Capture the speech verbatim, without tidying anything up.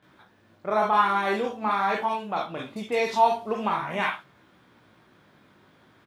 ระบายลูกไม้พองแบบเหมือนที่เจ้ชอบลูกไม้อ่ะ